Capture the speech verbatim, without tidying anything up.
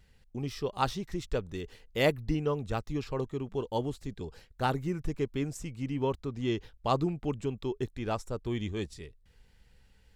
উনিশশো আশি খ্রিস্টাব্দে এক ডি নং জাতীয় সড়কের উপর অবস্থিত কার্গিল থেকে পেনসি গিরিবর্ত দিয়ে পাদুম পর্যন্ত একটি রাস্তা তৈরি হয়েছে